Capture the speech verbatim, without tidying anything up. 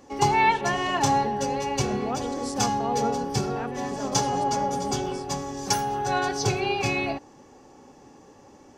And washed himself all over after the dishes.